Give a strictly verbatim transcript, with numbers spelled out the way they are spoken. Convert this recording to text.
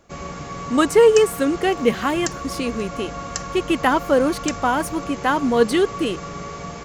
مجھے یہ سن کر نہایت خوشی ہوئی تھی کہ کتاب فروش کے پاس وہ کتاب موجود تھی۔